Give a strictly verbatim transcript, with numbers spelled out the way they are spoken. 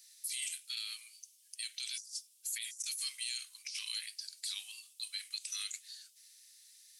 viel. Ähm, ich habe da das Fenster vor mir und schaue in den grauen Novembertag.